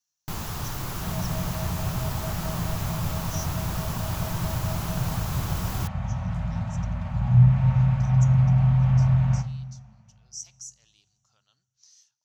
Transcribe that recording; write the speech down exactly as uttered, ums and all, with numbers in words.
Sex erleben können.